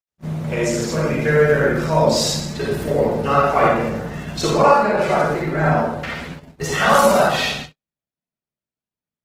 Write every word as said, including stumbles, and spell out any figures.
Okay, so it's going to be very, very close to the four, not quite there. So what I'm going to try to figure out is how much